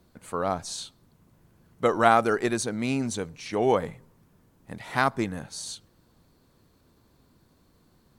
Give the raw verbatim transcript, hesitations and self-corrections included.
for us, but rather it is a means of joy and happiness.